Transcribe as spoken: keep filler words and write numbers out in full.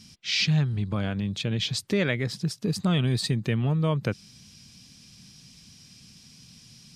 semmi baja nincsen, és ezt tényleg, ezt, ezt, ezt nagyon őszintén mondom, tehát